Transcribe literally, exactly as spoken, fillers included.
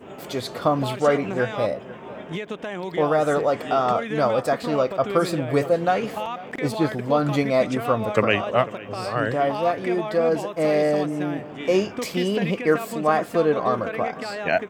just comes right at your head. Or rather, like, uh, no, it's actually like a person with a knife is just lunging at you from the crowd. Uh, he dives at you, does an eighteen hit your flat-footed armor class. Yeah.